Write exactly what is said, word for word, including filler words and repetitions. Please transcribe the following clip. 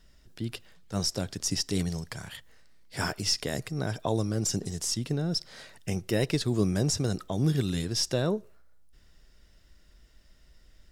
piek, dan stuikt het systeem in elkaar. Ga eens kijken naar alle mensen in het ziekenhuis en kijk eens hoeveel mensen met een andere levensstijl